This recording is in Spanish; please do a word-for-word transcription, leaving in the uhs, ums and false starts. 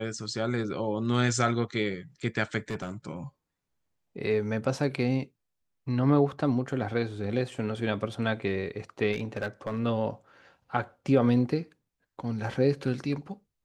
redes sociales o no es algo que, que te afecte tanto? Eh, me pasa que no me gustan mucho las redes sociales. Yo no soy una persona que esté interactuando activamente con las redes todo el tiempo.